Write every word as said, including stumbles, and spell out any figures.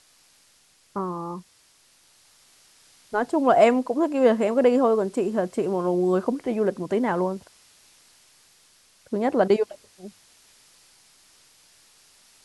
Ờ, nói chung là em cũng thích đi du lịch thì em cứ đi thôi, còn chị là chị một người không thích đi du lịch một tí nào luôn. Thứ nhất là đi du lịch